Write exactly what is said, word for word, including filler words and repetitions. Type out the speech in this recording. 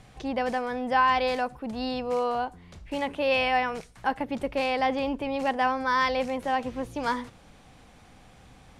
Gli davo da mangiare, lo accudivo, fino a che ho capito che la gente mi guardava male, pensava che fossi matta.